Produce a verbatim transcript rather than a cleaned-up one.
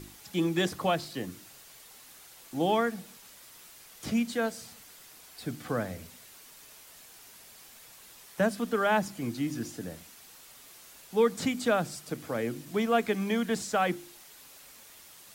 asking this question: Lord, teach us to pray. That's what they're asking Jesus today. Lord, teach us to pray. We, like a new disciple,